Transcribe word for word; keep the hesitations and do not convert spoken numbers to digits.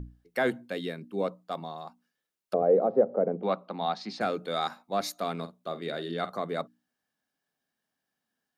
käyttäjien tuottamaa tai asiakkaiden tuottamaa sisältöä vastaanottavia ja jakavia